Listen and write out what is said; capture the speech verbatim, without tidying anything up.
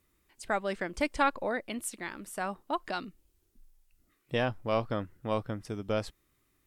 It's probably from TikTok or Instagram. So welcome. Yeah, welcome. Welcome to the best